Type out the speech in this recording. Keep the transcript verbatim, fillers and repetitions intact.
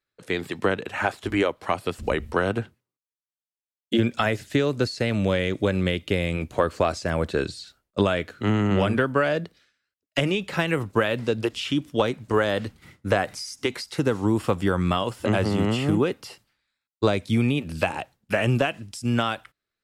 fancy bread, it has to be a processed white bread? You, I feel the same way when making pork floss sandwiches. Like mm. Wonder Bread, any kind of bread, the, the cheap white bread that sticks to the roof of your mouth mm-hmm. as you chew it, like you need that. And that's not